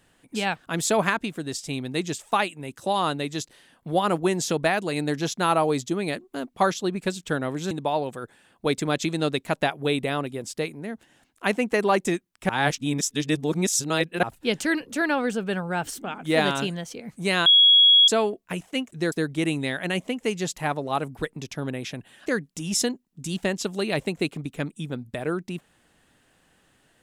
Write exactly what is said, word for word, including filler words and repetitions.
Yeah. I'm so happy for this team, and they just fight and they claw and they just want to win so badly, and they're just not always doing it, eh, partially because of turnovers, the ball over way too much, even though they cut that way down against Dayton. There, I think they'd like to. Yeah, turn, turnovers have been a rough spot yeah, for the team this year. Yeah. So I think they're they're getting there, and I think they just have a lot of grit and determination. They're decent defensively. I think they can become even better defensively.